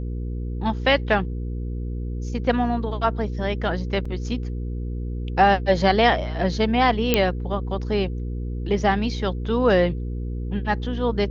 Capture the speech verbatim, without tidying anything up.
En fait, c'était mon endroit préféré quand j'étais petite. Euh, j'allais, euh, j'aimais aller euh, pour rencontrer les amis surtout. Euh, on a toujours des